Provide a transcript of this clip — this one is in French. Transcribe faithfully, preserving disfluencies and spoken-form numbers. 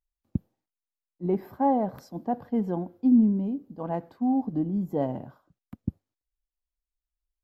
Les frères sont à présent inhumés dans la tour de l'Isère.